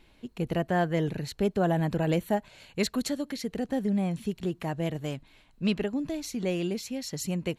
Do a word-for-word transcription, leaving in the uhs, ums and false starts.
que trata del respeto a la naturaleza, he escuchado que se trata de una encíclica verde. Mi pregunta es si la Iglesia se siente